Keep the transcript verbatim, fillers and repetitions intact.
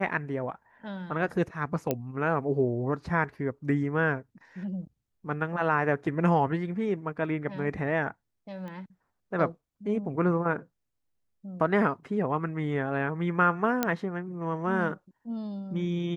ค่อันเดียวอ่ะอ่มันก็คืาอทาผสมแล้วแบบโอ้โหรสชาติคือแบบดีมากมันนั่งละลายแต่กลิ่นมันหอมจริงๆพี่มาการีนกับเนยค่ะแท้อ่ะใช่ไหมแต่โอ้แบบอืนี่มผมก็เลยรู้ว่าอืมตอนเนี้ยพี่บอกว่ามันมีอะไรนะมีมาม่าใช่ไหมมีมาม่าอืมอืมมี